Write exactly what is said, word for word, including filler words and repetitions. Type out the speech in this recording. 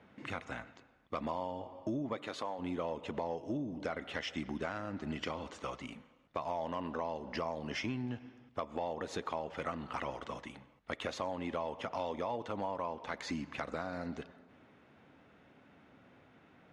کردند و ما او و کسانی را که با او در کشتی بودند نجات دادیم و آنان را جانشین و وارث کافران قرار دادیم و کسانی را که آیات ما را تکذیب کردند